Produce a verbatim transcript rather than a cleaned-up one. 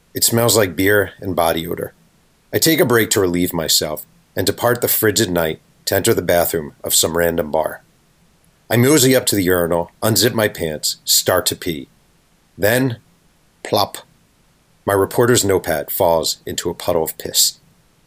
It smells like beer and body odor. I take a break to relieve myself and depart the frigid night to enter the bathroom of some random bar. I mosey up to the urinal, unzip my pants, start to pee. Then, plop, my reporter's notepad falls into a puddle of piss.